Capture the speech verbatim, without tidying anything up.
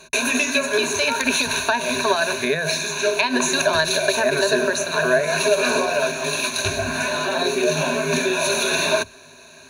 He stayed pretty five people on him. He is. And the suit on, just like having another suit. person on. Right.